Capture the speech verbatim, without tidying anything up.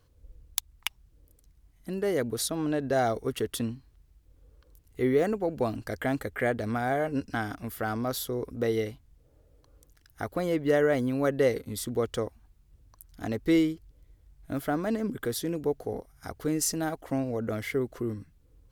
Ndɛ yɛ bosom ne da a otwa tun. Ewia no bɔbɔ nkakra nkakra dɛmara na mframa so bɛyɛ. Akwannya biara nyi hɔ dɛ nsu bɔtɔ. Anɔpa yi, mframa ne mmirikasu no bɔkɔ akwansina akron wɔ dɔnhwerew kurom.